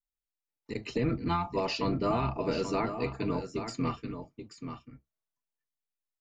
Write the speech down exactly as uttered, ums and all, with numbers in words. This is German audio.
Der Klempner war schon da, aber er sagt, er könne auch nix machen.